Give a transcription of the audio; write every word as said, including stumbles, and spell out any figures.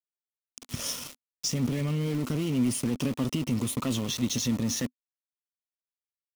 Sempre Emanuele Lucarini, viste le tre partite, in questo caso si dice sempre in sé